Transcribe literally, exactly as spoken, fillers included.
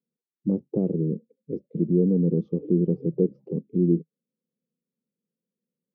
Más tarde, escribió numerosos libros de texto y diccionarios.